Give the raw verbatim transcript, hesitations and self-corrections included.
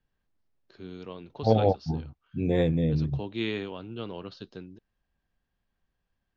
그런 코스가 어, 있었어요. 그래서 네네네. 거기에 완전 어렸을 때인데